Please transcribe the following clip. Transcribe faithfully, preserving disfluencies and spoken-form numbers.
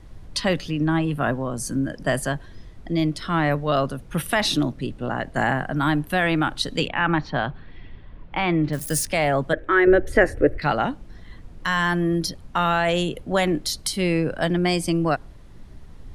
totally naive I was, and that there's a an entire world of professional people out there, and I'm very much at the amateur end of the scale, but I'm obsessed with colour. And I went to an amazing work